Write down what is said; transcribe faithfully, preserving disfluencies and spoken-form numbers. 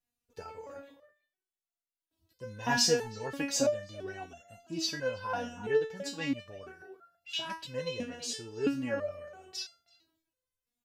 dot org. The massive Norfolk Southern derailment in eastern Ohio near the Pennsylvania border shocked many of us who live near railroads.